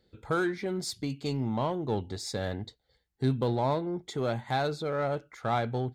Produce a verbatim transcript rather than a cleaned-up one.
the Persian-speaking Mongol descent who belonged to a Hazara tribal